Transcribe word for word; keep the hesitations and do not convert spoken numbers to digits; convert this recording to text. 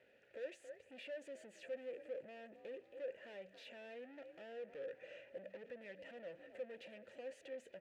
First, he shows us his twenty-eight foot long, eight foot high Chime Arbor, an open-air tunnel from which hang clusters of